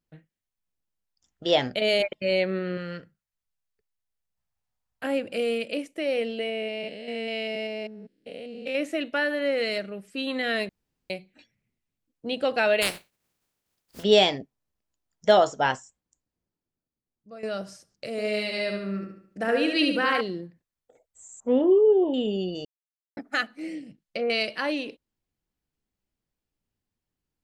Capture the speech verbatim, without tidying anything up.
Bien. Eh, em, ay, eh, este el, de- eh, eh, es el padre de Rufina, eh, Nico Cabré. Bien. Dos vas. Voy dos. Em, David Bisbal. Sí. Eh, ay,